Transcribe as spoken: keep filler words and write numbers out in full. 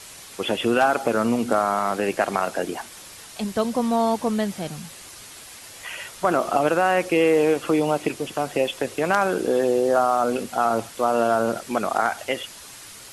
Pois axudar, pero nunca dedicarme á alcaldía. Entón, como convenceron? Bueno, a verdade é que foi unha circunstancia excepcional. eh, a, a actual, bueno, a, es,